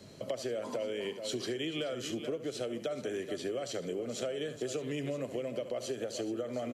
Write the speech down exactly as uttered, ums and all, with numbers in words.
Capaz hasta de sugerirle a sus propios habitantes de que se vayan de Buenos Aires, esos mismos no fueron capaces de asegurarnos a